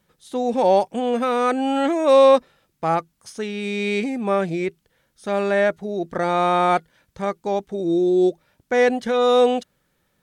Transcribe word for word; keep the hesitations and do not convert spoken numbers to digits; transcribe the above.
สู่หอกหันปักสีมหิตสแลผู้ปราดถ้าก็ผูกเป็นเชิง